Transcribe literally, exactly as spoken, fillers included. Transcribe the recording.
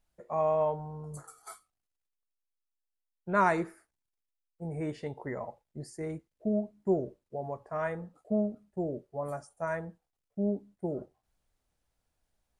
um knife in Haitian Creole. You say couteau one more time, couteau one last time, couteau.